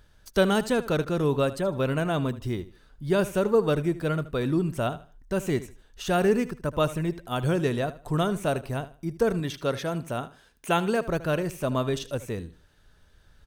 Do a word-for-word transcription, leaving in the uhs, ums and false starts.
स्तनाच्या कर्करोगाच्या वर्णनामध्ये या सर्व वर्गीकरण पैलूंचा तसेच शारीरिक तपासणीत आढळलेल्या खुणांसारख्या इतर निष्कर्षांचा चांगल्या प्रकारे समावेश असेल.